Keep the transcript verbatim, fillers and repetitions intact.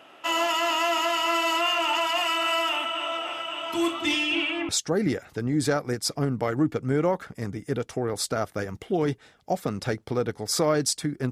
Australia, the news outlets owned by Rupert Murdoch and the editorial staff they employ, often take political sides to